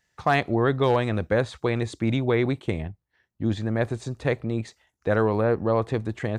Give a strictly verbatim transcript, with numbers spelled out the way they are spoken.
client where we're going in the best way, in a speedy way we can, using the methods and techniques that are rel relative to trans